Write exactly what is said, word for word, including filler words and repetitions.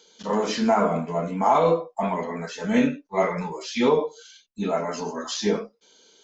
Relacionaven l'animal amb el renaixement, la renovació i la resurrecció.